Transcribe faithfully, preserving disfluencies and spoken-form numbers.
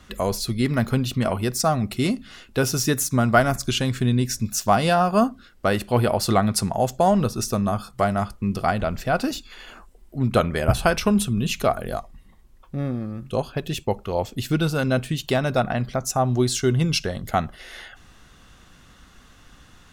auszugeben, dann könnte ich mir auch jetzt sagen, okay, das ist jetzt mein Weihnachtsgeschenk für die nächsten zwei Jahre, weil ich brauche ja auch so lange zum Aufbauen, das ist dann nach Weihnachten drei dann fertig und dann wäre das halt schon ziemlich geil, ja. Hm. Doch, hätte ich Bock drauf. Ich würde natürlich gerne dann einen Platz haben, wo ich es schön hinstellen kann.